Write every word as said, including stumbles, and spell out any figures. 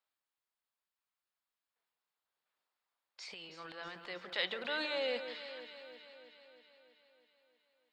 Sí, completamente. Pucha, yo creo que